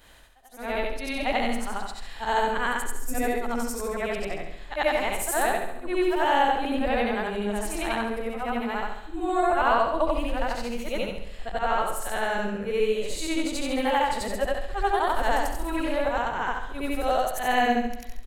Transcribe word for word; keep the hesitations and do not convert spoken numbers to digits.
Okay, do your head in touch, um, and no muscle your okay. Okay, so we've uh, been going around the university and we've been becoming like more about what people actually think about um, the student union elections. But come on, first, before we hear about that, we've got um,